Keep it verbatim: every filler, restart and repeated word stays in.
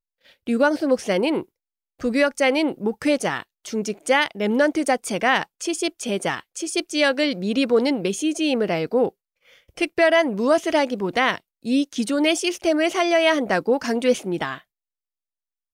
류광수 목사는 부교역자는 목회자, 중직자, 렘넌트 자체가 칠십 제자, 칠십 지역을 미리 보는 메시지임을 알고 특별한 무엇을 하기보다 이 기존의 시스템을 살려야 한다고 강조했습니다.